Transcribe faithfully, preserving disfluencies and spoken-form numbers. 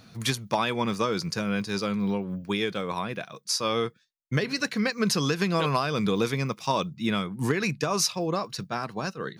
just buy one of those and turn it into his own little weirdo hideout. So maybe the commitment to living on an island or living in the pod, you know, really does hold up to bad weather even.